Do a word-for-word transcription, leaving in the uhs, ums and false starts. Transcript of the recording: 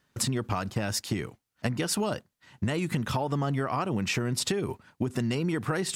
It's in your podcast queue. And guess what? Now you can call them on your auto insurance too with the Name Your Price